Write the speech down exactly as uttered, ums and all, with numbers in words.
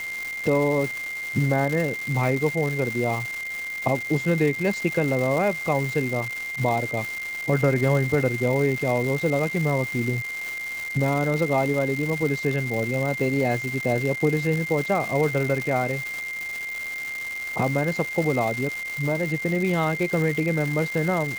तो मैंने भाई को फोन कर दिया। अब उसने देख लिया स्टिकर लगा हुआ है काउंसिल का बार का, और डर गया, वहीं पे डर गया वो, ये क्या हो गया, उसे लगा कि मैं वकील हूँ। मैंने उसे गाली वाली दी, मैं पुलिस स्टेशन पहुंच गया, मैं तेरी ऐसी की तैसी। अब पुलिस स्टेशन पहुंचा, अब वो डर डर के आ रहे। अब मैंने सबको बुला दिया, मैंने जितने भी यहाँ के कमेटी के मेंबर्स थे ना,